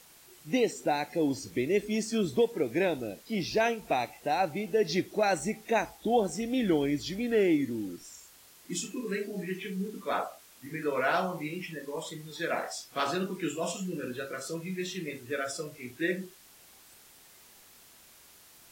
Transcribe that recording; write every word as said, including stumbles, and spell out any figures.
destaca os benefícios do programa, que já impacta a vida de quase quatorze milhões de mineiros. Isso tudo vem com um objetivo muito claro, de melhorar o ambiente de negócio em Minas Gerais, fazendo com que os nossos números de atração de investimento e geração de emprego